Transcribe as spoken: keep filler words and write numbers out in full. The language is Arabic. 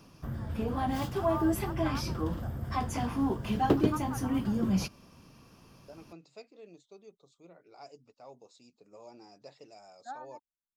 대화나 통화도 삼가하시고 하차 후 개방된 장소를 이용하시. انا كنت فاكر ان استوديو التصوير العائد بتاعه بسيط، اللي هو انا داخل اصور